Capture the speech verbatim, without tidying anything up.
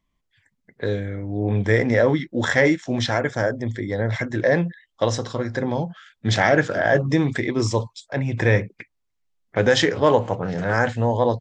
آه، ومضايقني قوي وخايف ومش عارف اقدم في ايه. يعني انا لحد الان خلاص هتخرج الترم اهو، مش عارف اقدم في ايه بالظبط، في انهي تراك. فده شيء غلط طبعا، يعني انا عارف ان هو غلط